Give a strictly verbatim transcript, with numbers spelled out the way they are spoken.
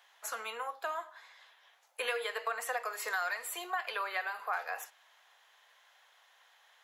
Un minuto y luego ya te pones el acondicionador encima y luego ya lo enjuagas.